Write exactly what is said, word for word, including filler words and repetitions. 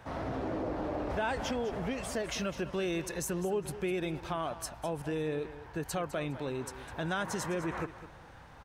The actual root section of the blade is the load-bearing part of the, the turbine blade, and that is where we